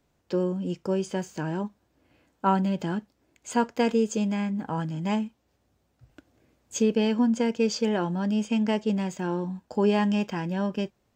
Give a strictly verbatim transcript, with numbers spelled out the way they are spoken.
또 잊고 있었어요. 어느덧 석 달이 지난 어느 날 집에 혼자 계실 어머니 생각이 나서 고향에 다녀오겠